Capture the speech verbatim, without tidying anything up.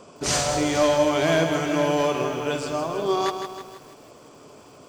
یا ابن الرضا